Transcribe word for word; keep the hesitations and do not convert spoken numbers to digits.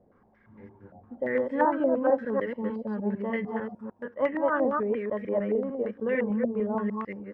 There is no universal definition of intelligence, but everyone agrees that the ability of learning belongs to you.